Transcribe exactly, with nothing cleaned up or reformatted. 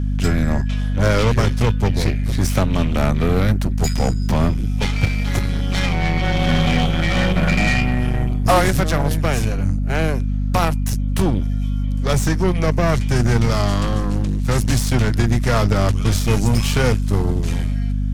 Giorino. Eh, ormai è troppo pop. Sì, si sta mandando, veramente un po' pop. Eh. Allora, che facciamo, Spider? Eh? Part due. La seconda parte della trasmissione dedicata a questo concerto